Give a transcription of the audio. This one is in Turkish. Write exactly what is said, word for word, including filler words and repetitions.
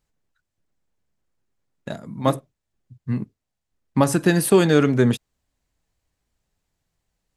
Ya, mas- Hı. Masa tenisi oynuyorum demiş.